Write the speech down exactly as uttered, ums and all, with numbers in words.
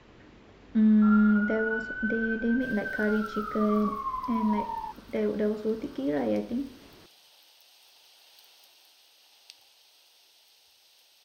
mm, there was they they made like curry chicken and like there there was roti kirai I think.